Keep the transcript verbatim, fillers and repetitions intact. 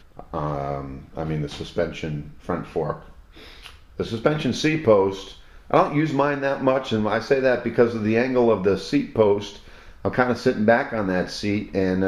Um, I mean the suspension front fork. The suspension seat post, I don't use mine that much, and I say that because of the angle of the seat post. I'm kind of sitting back on that seat, and